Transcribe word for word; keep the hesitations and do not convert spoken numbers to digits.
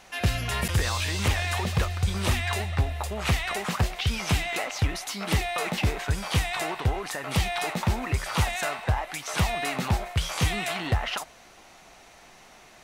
Super génial, trop top, inédit, trop beau, groovy, trop fou, cheesy, classieux, stylé, ok, funky, trop drôle, samedi, trop cool, extra sympa, puissant, dément, piscine, village,